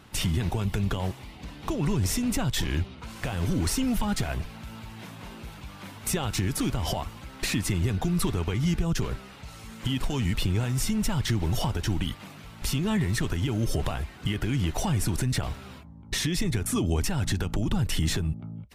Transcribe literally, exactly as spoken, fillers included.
体验观登高，共论新价值，感悟新发展。价值最大化是检验工作的唯一标准。依托于平安新价值文化的助力，平安人寿的业务伙伴也得以快速增长，实现着自我价值的不断提升。